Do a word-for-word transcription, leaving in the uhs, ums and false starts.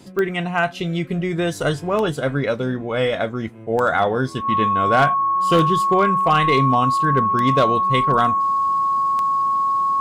breeding and hatching, you can do this as well as every other way every four hours if you didn't know that. So just go ahead and find a monster to breed that will take around